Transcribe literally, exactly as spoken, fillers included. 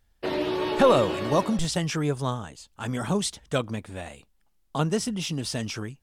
Hello, and welcome to Century of Lies. I'm your host, Doug McVeigh. On this edition of Century,